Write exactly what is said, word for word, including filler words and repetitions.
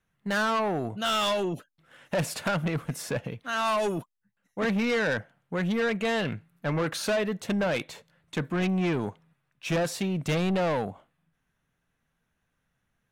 No! No! As Tommy would say. No! We're here. We're here again. And we're excited tonight to bring you Jesse Dano.